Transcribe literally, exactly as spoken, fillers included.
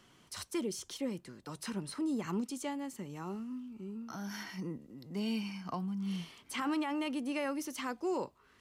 첫째를 시키려 해도 너처럼 손이 야무지지 않아서요. 응. 아, 네, 어머니. 잠은 양락이 네가 여기서 자고